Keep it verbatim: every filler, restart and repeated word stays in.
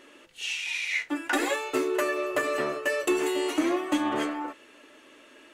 Shh.